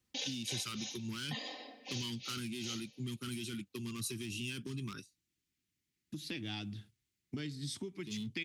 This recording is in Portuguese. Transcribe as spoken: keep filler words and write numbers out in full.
E você sabe como é. Tomar um caranguejo ali, comer um caranguejo ali tomando uma cervejinha é bom demais. Sossegado. Mas desculpa te, te